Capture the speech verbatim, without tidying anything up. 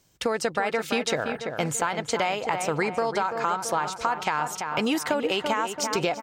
towards a brighter, towards a brighter future. future. And sign up today at Cerebral dot com slash podcast and use code ACAST to get